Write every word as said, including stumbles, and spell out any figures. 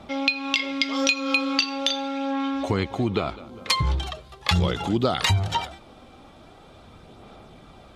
Ko je kuda? Ko je kuda?